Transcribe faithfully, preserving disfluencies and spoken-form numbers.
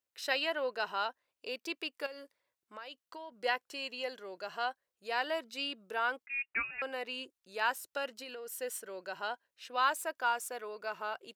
क्षयरोगः, atypical mycobacterial रोगः, allergic, ब्राङ्क्युलोनरी aspergillosis रोगः, श्वासकासरोगः